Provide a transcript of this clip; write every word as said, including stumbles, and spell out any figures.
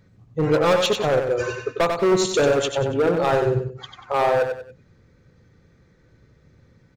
In the archipelago, the buckle, sturge and young island are